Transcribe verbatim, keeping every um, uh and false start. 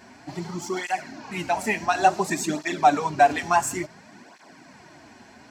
Incluso era, necesitamos tener más la posesión del balón, darle más